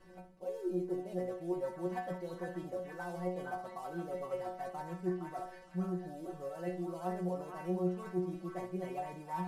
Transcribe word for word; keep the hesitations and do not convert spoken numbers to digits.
เฮ้ยมีตื่นเต้นเดี๋ยวกูเดี๋ยวกูถ้าเกิดเจอตัวจริงเดี๋ยวกูเล่าให้เป็นแบบสตอรี่เลยเป็นแบบแต่ตอนนี้คือกูแบบมือหูเหออะไรกูร้อนไปหมดเลยตอนนี้มึงช่วยกูทีกูแต่งที่ไหนยังไงดีวะ